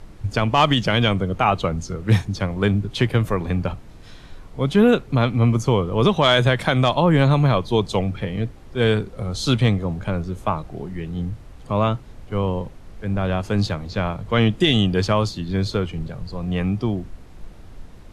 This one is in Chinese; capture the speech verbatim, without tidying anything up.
讲芭比讲一讲整个大转折，变成讲 Linda Chicken for Linda， 我觉得蛮蛮不错的。我是回来才看到，哦，原来他们还有做中配，因为对呃试片给我们看的是法国原音。好啦，就跟大家分享一下关于电影的消息，就是社群讲说年度